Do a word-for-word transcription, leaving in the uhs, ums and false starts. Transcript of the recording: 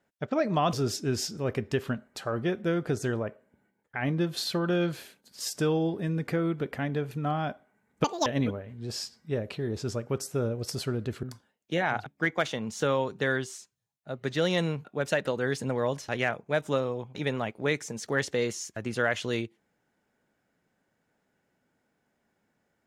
I feel like mods is, is like a different target though, because they're like kind of sort of still in the code, but kind of not. But yeah, anyway, just yeah, curious is like what's the what's the sort of different? Yeah, great question. So there's a bajillion website builders in the world. Uh, yeah, Webflow, even like Wix and Squarespace. Uh, these are actually